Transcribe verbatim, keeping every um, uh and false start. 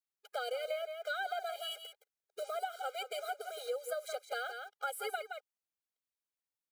कार्यालयात का आला नाहीत? तुम्हाला हवे तेव्हा तुम्ही येऊ जाऊ शकता असे वाटते.